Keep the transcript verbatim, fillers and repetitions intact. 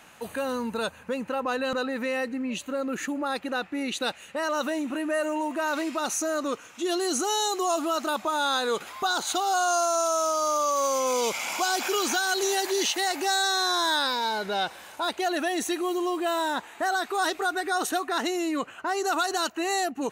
Alcântara vem trabalhando ali, vem administrando o Schumacher da pista. Ela vem em primeiro lugar, vem passando, deslizando, houve um atrapalho. Passou! Vai cruzar a linha de chegada. Aquele vem em segundo lugar. Ela corre para pegar o seu carrinho. Ainda vai dar tempo.